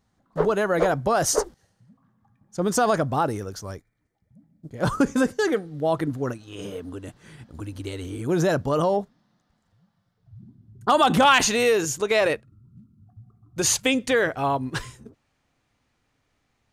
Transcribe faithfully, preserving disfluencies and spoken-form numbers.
Whatever, I got a bust. So I'm inside like a body, it looks like. Okay, look like I'm walking forward like, yeah, I'm gonna, I'm gonna get out of here. What is that, a butthole? Oh my gosh, it is! Look at it! The sphincter, um...